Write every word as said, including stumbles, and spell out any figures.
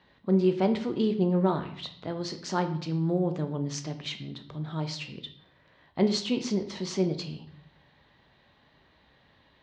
When the eventful evening arrived, there was excitement in more than one establishment upon High Street and the streets in its vicinity.